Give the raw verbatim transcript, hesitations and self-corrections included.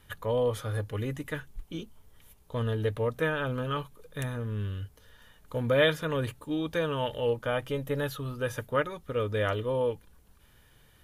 cosas de política, y con el deporte al menos eh, conversan o discuten o, o cada quien tiene sus desacuerdos, pero de algo